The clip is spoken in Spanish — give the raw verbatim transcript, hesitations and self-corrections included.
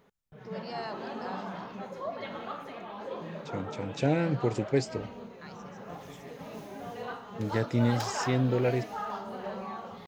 Tubería de agüita. Chan, chan, chan, por supuesto. Ay, sí, sí, sí, sí. Ya tienes cien dólares